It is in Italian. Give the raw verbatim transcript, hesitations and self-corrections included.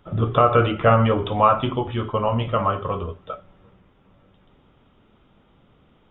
dotata di cambio automatico più economica mai prodotta.